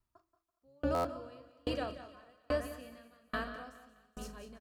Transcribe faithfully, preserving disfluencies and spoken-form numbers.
Polo royal र भारतीय सेनामा मात्र सीमित छैन।